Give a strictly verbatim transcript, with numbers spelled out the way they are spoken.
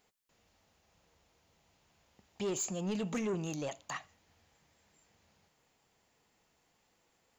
песня не люблю niletto